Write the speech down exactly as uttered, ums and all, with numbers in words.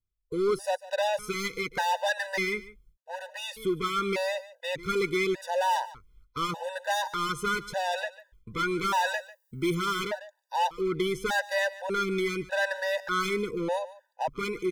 तो सत्रह से इक्यावन में पूर्वी सूबा में देखल गेल छला आ उनका आशा छल बंगाल, बिहार आ उड़ीसा के पुनः नियंत्रण में आइन ओ अपन